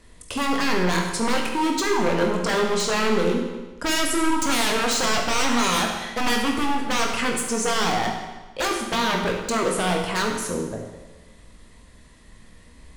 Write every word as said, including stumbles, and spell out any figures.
King Anlaf to make thee a general in the Danish army, cause and tear or shout thy heart, and everything that thou canst desire, if thou but do as I counsel thee.